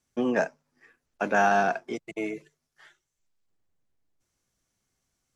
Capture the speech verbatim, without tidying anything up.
Enggak, pada ini